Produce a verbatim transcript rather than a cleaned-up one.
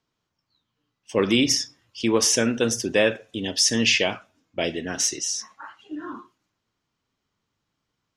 For this he was sentenced to death "in absentia" by the Nazis.